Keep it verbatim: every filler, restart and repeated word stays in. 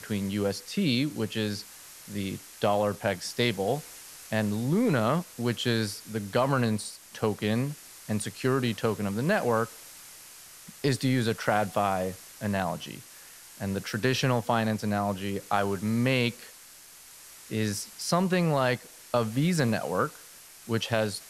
between U S T, which is the dollar peg stable, and Luna, which is the governance token and security token of the network, is to use a TradFi analogy. And the traditional finance analogy I would make is something like a Visa network, which has